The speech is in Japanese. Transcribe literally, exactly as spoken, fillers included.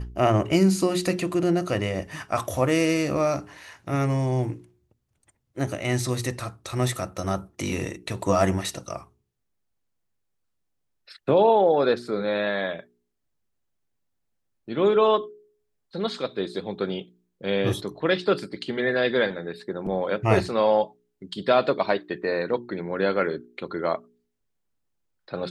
あの、演奏した曲の中で、あ、これは、あの、なんか演奏してた、楽しかったなっていう曲はありましたか？そうですね。いろいろ楽しかったですよ、本当に。えっと、そうですか。これ一つって決めれないぐらいなんですけども、やっぱりはい。その、ギターとか入ってて、ロックに盛り上がる曲が楽し